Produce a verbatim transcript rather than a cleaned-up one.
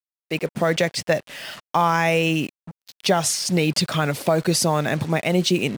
bigger project that I just need to kind of focus on and put my energy in